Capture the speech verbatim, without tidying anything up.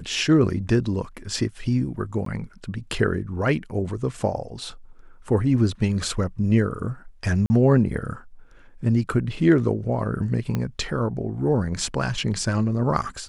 It surely did look as if he were going to be carried right over the falls, for he was being swept nearer and more near, and he could hear the water making a terrible roaring, splashing sound on the rocks.